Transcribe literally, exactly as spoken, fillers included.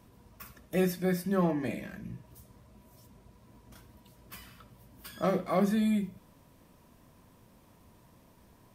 It's the snowman. I'll, I'll see